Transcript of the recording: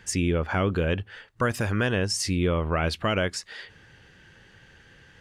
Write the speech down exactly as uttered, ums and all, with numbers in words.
C E O of How Good, Bertha Jimenez, C E O of Rise Products.